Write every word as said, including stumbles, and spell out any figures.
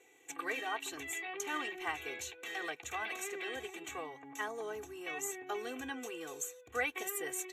Great options: towing package, electronic stability control, alloy wheels, aluminum wheels, brake assist,